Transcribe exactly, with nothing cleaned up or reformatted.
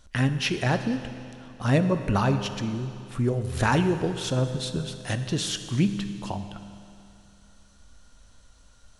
And she added, "I am obliged to you for your valuable services and discreet conduct."